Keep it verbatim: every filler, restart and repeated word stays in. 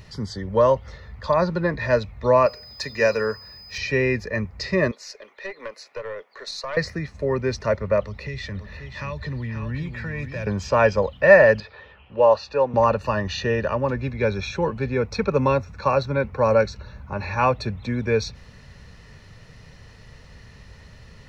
Well, Cosmodet has brought together shades and tints and pigments that are precisely for this type of application. How can we recreate that in Sisal Edge while still modifying shade? I want to give you guys a short video tip of the month with Cosmodet products on how to do this